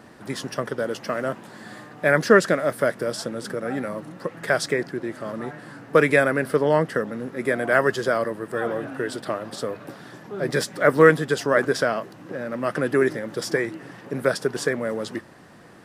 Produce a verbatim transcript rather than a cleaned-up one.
A decent chunk of that is China. And I'm sure it's going to affect us, and it's going to, you know, cascade through the economy. But again, I'm in for the long term, and again, it averages out over very long periods of time. So I just, I've learned to just ride this out, and I'm not going to do anything. I'm just stay invested the same way I was before.